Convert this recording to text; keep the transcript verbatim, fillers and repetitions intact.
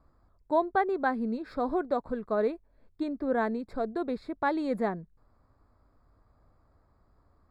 Company বাহিনী শহর দখল করে, কিন্তু রানী ছদ্মবেশে পালিয়ে যান।